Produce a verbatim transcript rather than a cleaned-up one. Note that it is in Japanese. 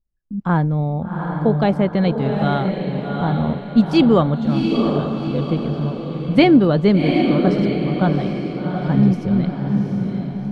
あの、公開されてないというか、あの、一部はもちろん、なんか言われてるけど、その、全部は全部ちょっと私たちもわかんない感じですよね。